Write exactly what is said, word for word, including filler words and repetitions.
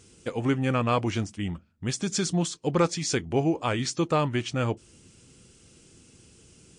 je ovlivněna náboženstvím. Mysticismus obrací se k Bohu a jistotám věčného